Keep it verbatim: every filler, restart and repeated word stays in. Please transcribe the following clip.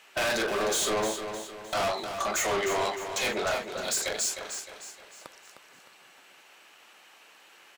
and it will also um, control your table lamp in this case.